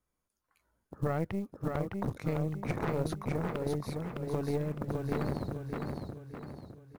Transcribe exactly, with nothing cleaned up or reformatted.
Writing about cocaine was commonplace in Bolivian police.